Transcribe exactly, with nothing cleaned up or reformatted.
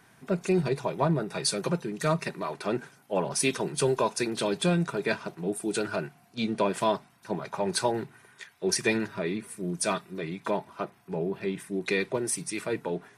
北京喺台灣問題上不斷加劇矛盾，俄羅斯同中國正在將佢嘅核武庫進行現代化同埋擴充。奧斯汀喺負責美國核武器庫嘅軍事指揮部